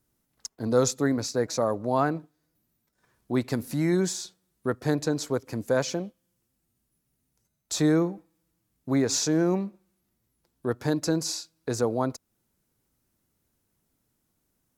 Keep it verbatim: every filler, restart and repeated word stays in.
And those three mistakes are, one, we confuse repentance with confession. Two, we assume repentance is a one-time